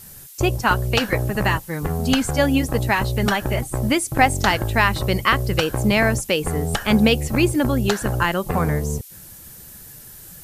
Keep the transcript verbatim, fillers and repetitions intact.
TikTok favorite for the bathroom. Do you still use the trash bin like this? This press-type trash bin activates narrow spaces and makes reasonable use of idle corners.